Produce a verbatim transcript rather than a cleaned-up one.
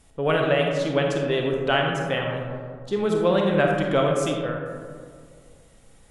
But when at length she went to live with Diamond's family, Jim was willing enough to go and see her.